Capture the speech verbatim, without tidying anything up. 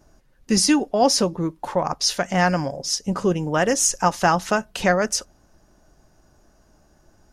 The zoo also grew crops for animals, including lettuce, alfalfa, carrots.